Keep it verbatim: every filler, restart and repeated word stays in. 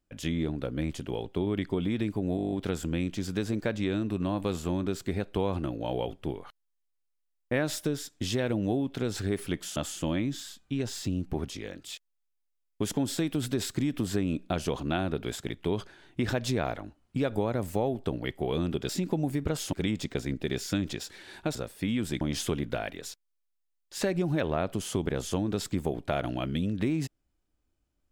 Adiam da mente do autor e colidem com outras mentes, desencadeando novas ondas que retornam ao autor. Estas geram outras reflexões e assim por diante. Os conceitos descritos em A Jornada do Escritor irradiaram e agora voltam ecoando, assim como vibrações críticas interessantes, desafios e ações solidárias. Segue um relato sobre as ondas que voltaram a mim desde